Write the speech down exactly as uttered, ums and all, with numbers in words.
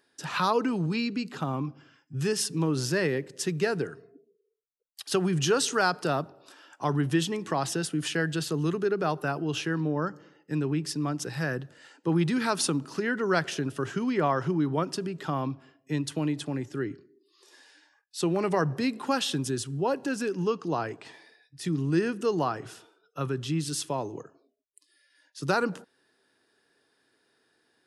How do we become this mosaic together? So we've just wrapped up our revisioning process. We've shared just a little bit about that. We'll share more in the weeks and months ahead. But we do have some clear direction for who we are, who we want to become in twenty twenty-three. So one of our big questions is, what does it look like to live the life of a Jesus follower? So that